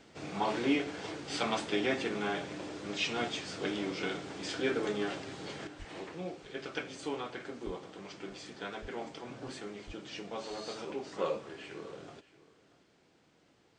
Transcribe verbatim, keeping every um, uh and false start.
Могли самостоятельно начинать свои уже исследования. Ну, это традиционно так и было, потому что действительно на первом-втором курсе у них идет еще базовая подготовка.